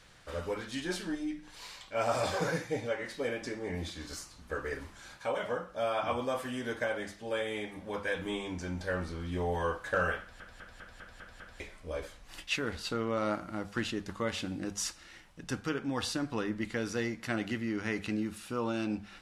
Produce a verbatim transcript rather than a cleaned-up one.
I'm like, what did you just read? Uh, like, explain it to me, and she's just verbatim. However, uh, I would love for you to kind of explain what that means in terms of your current life. Sure. So uh, I appreciate the question. It's to put it more simply, because they kind of give you, hey, can you fill in